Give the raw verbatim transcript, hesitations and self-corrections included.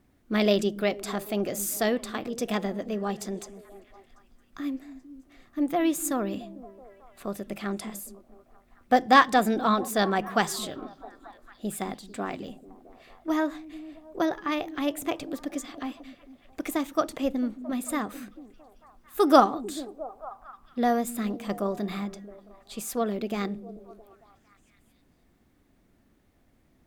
My lady gripped her fingers so tightly together that they whitened. I'm... I'm very sorry, faltered the Countess. But that doesn't answer my question, he said dryly. Well, well, I, I expect it was because I... because I forgot to pay them myself. Forgot? Lois sank her golden head. She swallowed again.